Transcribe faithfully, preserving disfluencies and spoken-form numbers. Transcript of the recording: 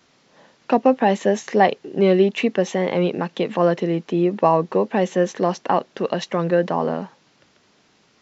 copper prices slide nearly three percent amid market volatility while gold prices lost out to A stronger dollar